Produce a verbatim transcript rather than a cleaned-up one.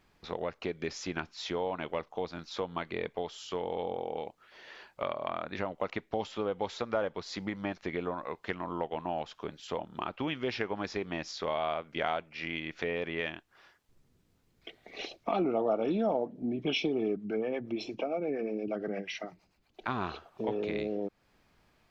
so, qualche destinazione, qualcosa insomma che posso, uh, diciamo qualche posto dove posso andare, possibilmente che, lo- che non lo conosco, insomma. Tu invece come sei messo a viaggi, ferie? Allora, guarda, io mi piacerebbe visitare la Grecia. Ah, ok. Eh,